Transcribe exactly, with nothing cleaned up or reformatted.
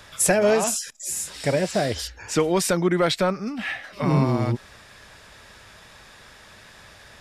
Servus. Ja. Grüß euch. So, Ostern gut überstanden? Oh.